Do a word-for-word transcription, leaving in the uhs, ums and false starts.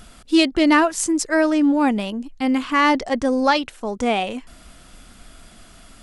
He had been out since early morning and had a delightful day.